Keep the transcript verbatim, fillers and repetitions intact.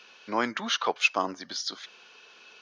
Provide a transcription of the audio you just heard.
Neuen Duschkopf sparen Sie bis zu